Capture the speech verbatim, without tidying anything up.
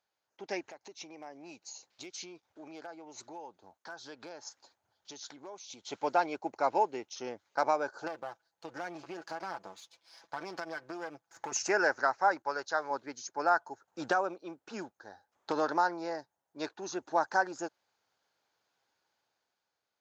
Tutaj praktycznie nie ma nic. Dzieci umierają z głodu. Każdy gest życzliwości, czy podanie kubka wody, czy kawałek chleba, to dla nich wielka radość. Pamiętam, jak byłem w kościele w Rafah i poleciałem odwiedzić Polaków i dałem im piłkę. To normalnie niektórzy płakali ze